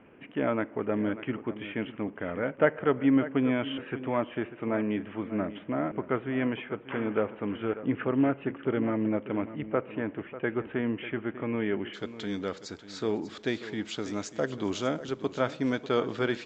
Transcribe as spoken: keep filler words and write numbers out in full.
nakładamy kilkutysięczną karę. Tak robimy, ponieważ sytuacja jest co najmniej dwuznaczna. Pokazujemy świadczeniodawcom, że informacje, które mamy na temat i pacjentów, i tego, co im się wykonuje u świadczeniodawcy, są w tej chwili przez nas tak duże, że potrafimy to weryfikować